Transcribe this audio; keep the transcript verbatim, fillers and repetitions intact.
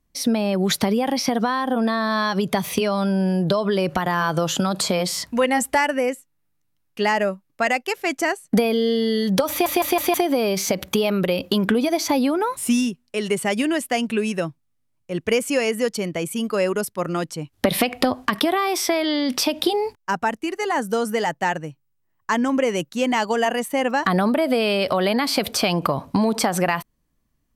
Me gustaría reservar una habitación doble para dos noches. Buenas tardes. Claro. ¿Para qué fechas? Del doce de septiembre. ¿Incluye desayuno? Sí, el desayuno está incluido. El precio es de ochenta y cinco euros por noche. Perfecto. ¿A qué hora es el check-in? A partir de las dos de la tarde. ¿A nombre de quién hago la reserva? A nombre de Olena Shevchenko. Muchas gracias.